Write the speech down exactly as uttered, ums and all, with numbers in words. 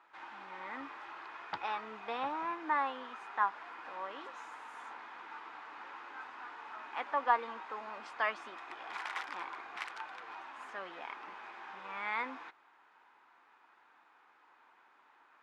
Ayan. And then, may stuffed toys. Ito galing tong Star City. Ayan. So, yan. Ayan.